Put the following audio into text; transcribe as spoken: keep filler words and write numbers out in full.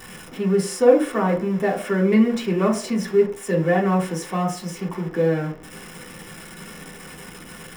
He was so frightened that for a minute he lost his wits and ran off as fast as he could go.